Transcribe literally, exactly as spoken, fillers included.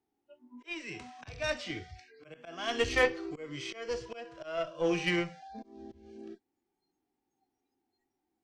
Easy, I got you. But if I land the trick, whoever you share this with uh, owes you